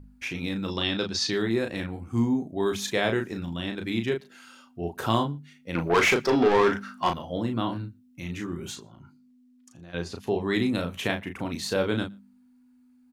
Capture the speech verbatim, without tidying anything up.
in the land of Assyria, and who were scattered in the land of Egypt will come and worship the Lord on the holy mountain in Jerusalem. And that is the full reading of chapter twenty-seven of